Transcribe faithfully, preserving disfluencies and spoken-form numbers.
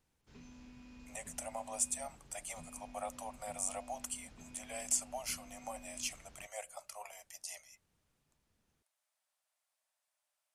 Некоторым областям, таким как лабораторные разработки, уделяется больше внимания, чем, например, контролю эпидемий.